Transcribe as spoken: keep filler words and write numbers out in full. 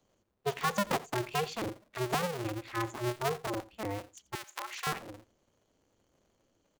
Because of its location, Endymion has an oval appearance but foreshortened.